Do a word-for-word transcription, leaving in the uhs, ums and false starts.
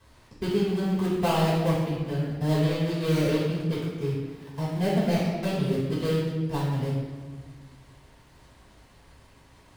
Bidding them goodbye at Washington early in the year eighteen sixty, I've never met any of the Dayton family.